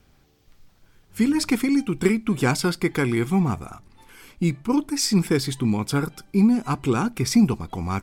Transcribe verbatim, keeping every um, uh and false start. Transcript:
Φίλες και φίλοι του Τρίτου, γεια σας και καλή εβδομάδα. Οι πρώτες συνθέσεις του Μότσαρτ είναι απλά και σύντομα κομμάτια